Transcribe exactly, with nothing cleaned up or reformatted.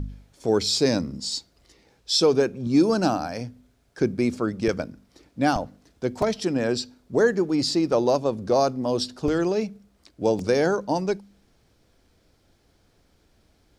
for sins, so that you and I could be forgiven. Now, the question is, where do we see the love of God most clearly? Well, there on the